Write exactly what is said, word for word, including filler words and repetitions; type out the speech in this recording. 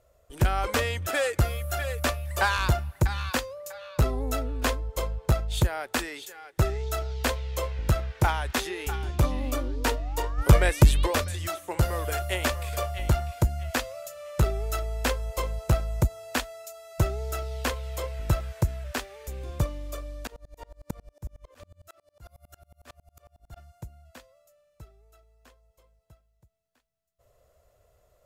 You know what I mean, Pit? Ha, ha, Shanti, I G. A message brought to you from Murder Incorporated.